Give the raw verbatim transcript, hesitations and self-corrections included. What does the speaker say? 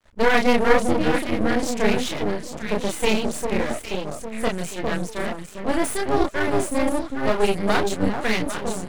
There are diversities in administration with the same spirit, said Mister Dempster, with a simple earnestness that weighed much with Francis.